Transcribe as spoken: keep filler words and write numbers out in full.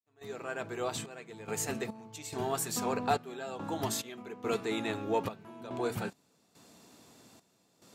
Medio rara, pero va a ayudar a que le resaltes muchísimo más el sabor a tu helado. Como siempre, proteína en Wopak nunca puede faltar.